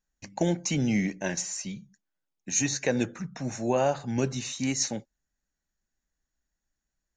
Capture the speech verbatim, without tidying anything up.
Il continue ainsi jusqu'à ne plus pouvoir modifier son